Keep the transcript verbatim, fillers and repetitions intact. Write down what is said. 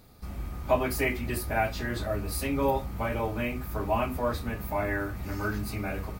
Public safety dispatchers are the single vital link for law enforcement, fire, and emergency medical